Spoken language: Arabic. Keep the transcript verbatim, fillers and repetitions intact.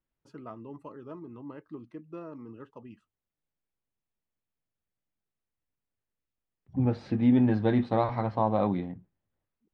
اللي عندهم فقر دم ان هم ياكلوا الكبده من غير طبيخ. بس دي بالنسبة لي بصراحة حاجة صعبة قوي يعني.